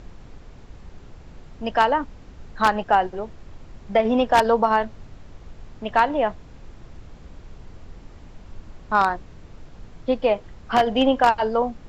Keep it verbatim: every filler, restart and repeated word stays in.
निकाला? हाँ निकाल लो। दही निकालो बाहर। निकाल लिया? हाँ ठीक है। हल्दी निकाल लो।